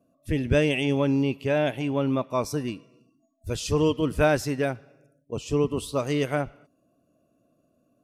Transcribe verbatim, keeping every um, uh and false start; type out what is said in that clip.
في البيع والنكاح والمقاصد. فالشروط الفاسدة والشروط الصحيحة